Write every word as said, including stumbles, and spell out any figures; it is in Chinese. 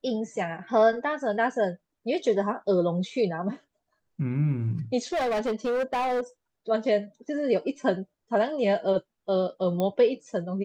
音响啊，很大声很大声，你会觉得好像耳聋去，你知道吗？嗯，你出来完全听不到，完全就是有一层，好像你的耳耳耳膜被一层东西